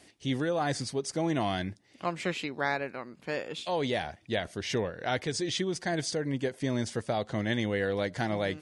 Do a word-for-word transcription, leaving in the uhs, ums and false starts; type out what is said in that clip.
He realizes what's going on. I'm sure she ratted on Fish. Oh, yeah. Yeah, for sure. Because uh, she was kind of starting to get feelings for Falcone anyway, or like kind of mm-hmm. like